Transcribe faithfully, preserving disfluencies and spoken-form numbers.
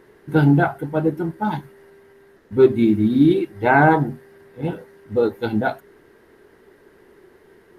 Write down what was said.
kehendak kepada tempat, berdiri dan ya, berkehendak